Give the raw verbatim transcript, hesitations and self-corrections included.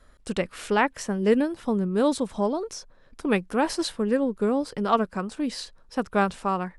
to take flax and linen from the mills of Holland to make dresses for little girls in other countries, said grandfather.